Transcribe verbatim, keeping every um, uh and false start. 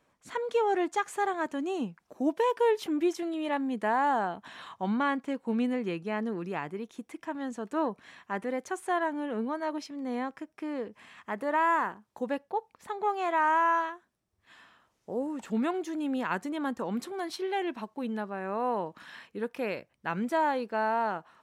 삼 개월을 짝사랑하더니 고백을 준비 중이랍니다. 엄마한테 고민을 얘기하는 우리 아들이 기특하면서도 아들의 첫사랑을 응원하고 싶네요. 크크. 아들아, 고백 꼭 성공해라. 어우, 조명주님이 아드님한테 엄청난 신뢰를 받고 있나 봐요. 이렇게 남자아이가